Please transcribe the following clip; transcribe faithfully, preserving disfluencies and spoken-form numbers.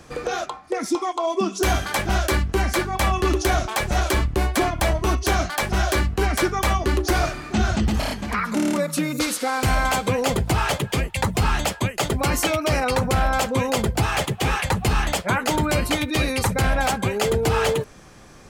Desce com a mão no chão, desce com a mão no chão, com a mão no chão, desce com a mão no chão. Caguete descarado, vai seu derrubado. Caguete descarado.